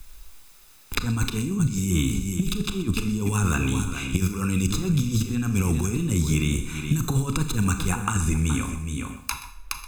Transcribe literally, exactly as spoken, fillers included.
Kĩama kĩa U D A nĩkĩo kĩiyũkĩrie wathani gĩthurano-inĩ kĩa ngiri igĩrĩ na mĩrongo ĩrĩ na igĩrĩ na kũhota kĩama kĩa Azimio.